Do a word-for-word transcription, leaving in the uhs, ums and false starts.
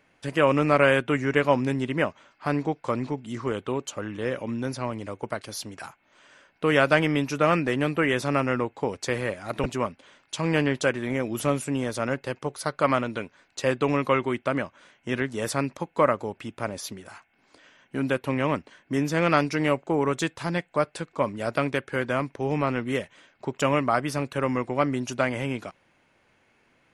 세계 어느 나라에도 유례가 없는 일이며 한국 건국 이후에도 전례 없는 상황이라고 밝혔습니다. 또 야당인 민주당은 내년도 예산안을 놓고 재해, 아동지원, 청년 일자리 등의 우선순위 예산을 대폭 삭감하는 등 제동을 걸고 있다며 이를 예산 폭거라고 비판했습니다. 윤 대통령은 민생은 안중에 없고 오로지 탄핵과 특검, 야당 대표에 대한 보호만을 위해 국정을 마비 상태로 몰고 간 민주당의 행위가